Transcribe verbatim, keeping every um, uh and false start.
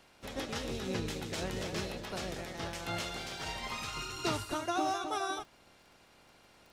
ઘણી પરણા દુખડો